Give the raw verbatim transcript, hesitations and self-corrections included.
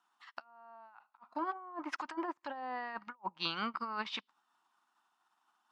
Uh, acum, discutând despre blogging uh, și